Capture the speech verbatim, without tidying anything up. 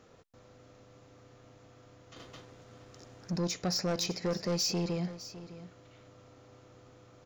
Дочь посла, четвертая серия.